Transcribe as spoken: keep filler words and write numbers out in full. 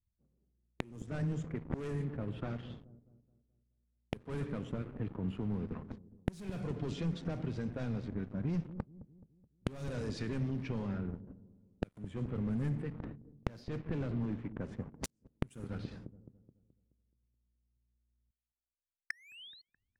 los daños que pueden causar, que puede causar el consumo de drogas. Esa es la proposición que está presentada en la Secretaría. Yo agradeceré mucho a la Comisión Permanente que acepte las modificaciones. Muchas gracias.